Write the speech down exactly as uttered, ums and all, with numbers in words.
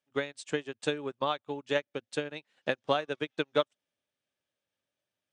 Grant's Treasure two with Michael Jack but turning and Play the Victim got